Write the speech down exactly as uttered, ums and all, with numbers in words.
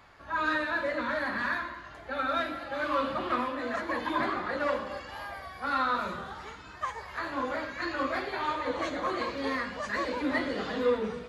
Trời ơi, điện thoại rồi hả? Trời ơi, trời ơi, không đồn này anh giờ chưa thấy gọi luôn. Ờ, anh ngồi anh ngồi cái cái on này theo dõi vậy nha, nãy giờ chưa thấy gì gọi luôn.